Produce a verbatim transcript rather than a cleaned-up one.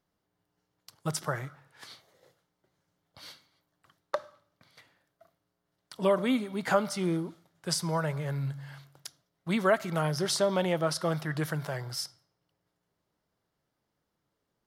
Let's pray. Lord, we, we come to you this morning and we recognize there's so many of us going through different things.